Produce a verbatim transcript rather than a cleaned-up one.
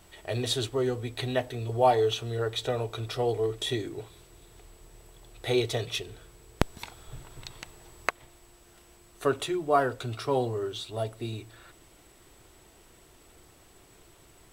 And this is where you'll be connecting the wires from your external controller to. Pay attention. For two-wire controllers like the